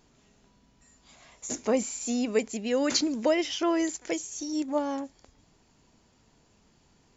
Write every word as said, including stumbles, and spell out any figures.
спасибо тебе очень большое спасибо